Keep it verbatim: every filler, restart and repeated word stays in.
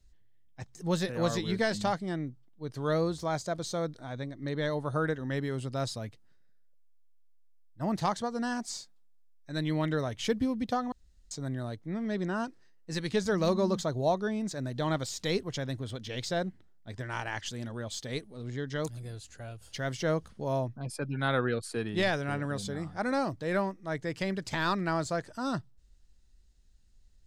Was it was it you guys me. talking on with Rose last episode? I think maybe I overheard it, or maybe it was with us. Like, no one talks about the Nats, and then you wonder, like, should people be talking about Nats? And then you're like, mm, maybe not. Is it because their logo looks like Walgreens and they don't have a state, which I think was what Jake said? Like, they're not actually in a real state. What was your joke? I think it was Trev. Trev's joke? Well, I said they're not a real city. Yeah, they're not they're in a real city. Not. I don't know. They don't, like, they came to town, and I was like, uh.